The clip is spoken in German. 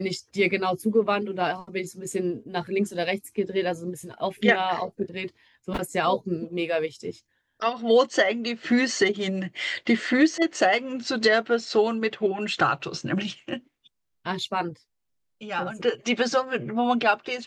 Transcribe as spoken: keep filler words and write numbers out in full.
ich dir genau zugewandt oder habe ich so ein bisschen nach links oder rechts gedreht, also ein bisschen auf dir ja. aufgedreht. Sowas ist ja auch mega wichtig. Auch wo zeigen die Füße hin? Die Füße zeigen zu der Person mit hohem Status, nämlich. Ah, spannend. Ja, und die Person, wo man glaubt, die ist